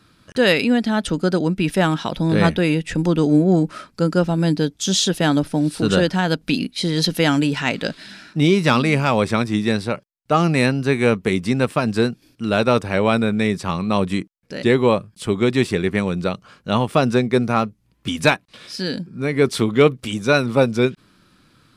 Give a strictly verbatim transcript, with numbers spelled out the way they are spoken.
对，因为他楚歌的文笔非常好，同时他对于全部的文物跟各方面的知识非常的丰富，所以他的笔其实是非常厉害的。你一讲厉害，我想起一件事儿，当年这个北京的范增来到台湾的那场闹剧，结果楚歌就写了一篇文章，然后范增跟他比战，是那个楚歌比战范增，